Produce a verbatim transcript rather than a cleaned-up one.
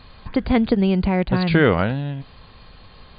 Attention the entire time. That's true. I...